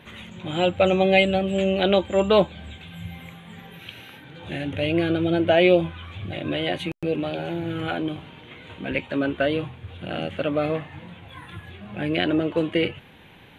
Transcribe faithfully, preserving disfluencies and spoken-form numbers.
Mahal pa naman ngayon ng ano, krudo. Ayan, pahinga naman tayo. Maya maya siguro mga ano, balik naman tayo sa trabaho. Pahinga naman konti.